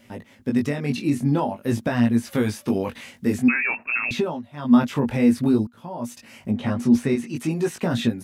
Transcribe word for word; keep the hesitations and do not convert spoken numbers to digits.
but the damage is not as bad as first thought. There's no information on how much repairs will cost, and council says it's in discussions